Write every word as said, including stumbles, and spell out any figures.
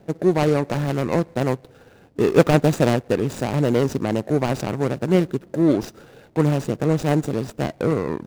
kuva, jonka hän on ottanut, joka on tässä näyttelyssä hänen ensimmäinen kuvansa on vuodelta tuhatyhdeksänsataaneljäkymmentäkuusi, kun hän sieltä Los Angelesista